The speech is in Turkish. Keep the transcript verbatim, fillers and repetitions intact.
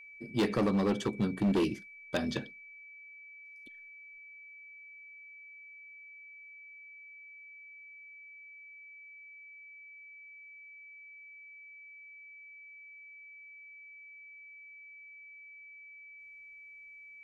yakalamaları çok mümkün değil bence.